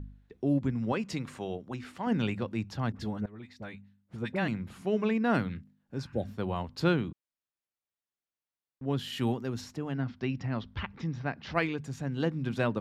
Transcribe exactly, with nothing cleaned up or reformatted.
all been waiting for. We finally got the title and the release date for the game, formerly known as Breath of the Wild two. It was short, there was still enough details packed into that trailer to send Legend of Zelda